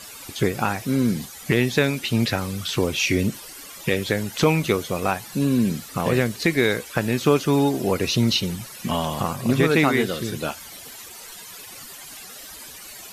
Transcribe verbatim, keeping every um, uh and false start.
最爱。嗯，人生平常所寻，人生终究所赖。嗯，啊，我想这个很能说出我的心情。哦，啊，我觉得这位是的。